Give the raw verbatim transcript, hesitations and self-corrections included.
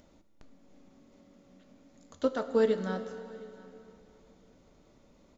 кто такой ренат